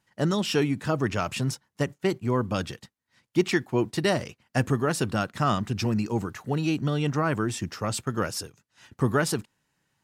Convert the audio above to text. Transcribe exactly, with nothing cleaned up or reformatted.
and they'll show you coverage options that fit your budget. Get your quote today at Progressive dot com to join the over twenty-eight million drivers who trust Progressive. Progressive.